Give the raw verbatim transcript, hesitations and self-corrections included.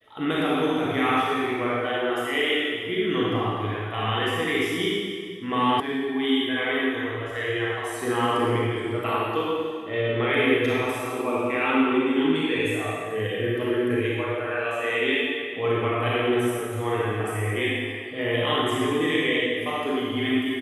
A me talvolta piace guardare una serie, i film non tanto in realtà, ma le serie sì, ma in cui veramente quella serie mi ha appassionato e mi è piaciuta tanto, ehm, magari è già passato qualche anno, quindi non mi pesa, ehm, eventualmente riguardare la serie o riguardare una stagione della serie. Ehm, anzi devo dire che il fatto di dimenti